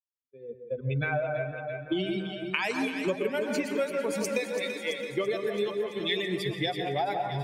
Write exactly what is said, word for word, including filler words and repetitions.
terminada. Y ahí, lo primero, insisto, es pues este, eh, yo había tenido oportunidad en la iniciativa privada,